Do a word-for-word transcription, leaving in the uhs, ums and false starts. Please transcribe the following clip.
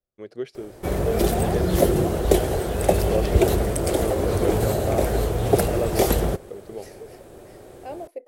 Muito gostoso. Nossa, ela muito bom. Ah, não, fica